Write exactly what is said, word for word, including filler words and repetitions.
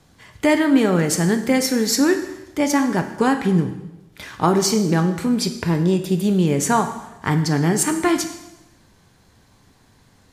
때르메오에서는 떼술술, 떼장갑과 비누, 어르신 명품 지팡이 디디미에서 안전한 산발집,